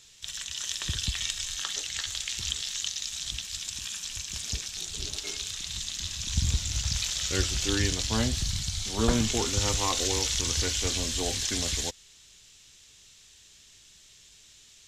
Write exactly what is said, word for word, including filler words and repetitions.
There's the three in the frame. It's really important to have hot oil so the fish doesn't absorb too much oil.